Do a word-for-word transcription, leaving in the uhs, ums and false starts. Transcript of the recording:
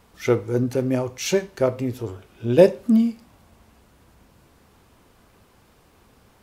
że będę miał trzy garnitury. Letni,